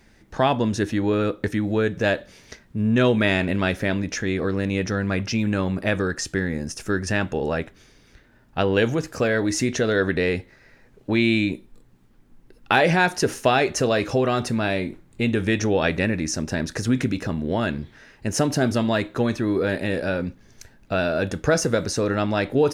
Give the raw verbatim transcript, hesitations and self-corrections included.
problems, if you will, if you would, that no man in my family tree or lineage or in my genome ever experienced. For example, like, I live with Claire. We see each other every day. We, I have to fight to like hold on to my individual identity sometimes, because we could become one. And sometimes I'm like going through a, a, a, a depressive episode, and I'm like, well, it's